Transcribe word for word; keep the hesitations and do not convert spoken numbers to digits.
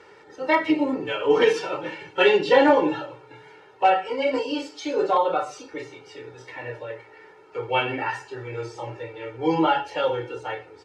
So there are people who know, so, but in general, no. But in, in the East, too, it's all about secrecy, too. This kind of like, the one master who knows something, you know, will not tell their disciples.